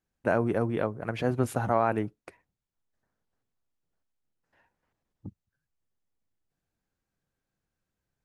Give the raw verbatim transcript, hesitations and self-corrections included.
ده قوي قوي قوي، انا مش عايز بس احرق عليك.